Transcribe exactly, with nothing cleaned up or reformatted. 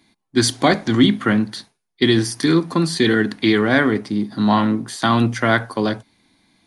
Despite the reprint, it is still considered a rarity among soundtrack collectors.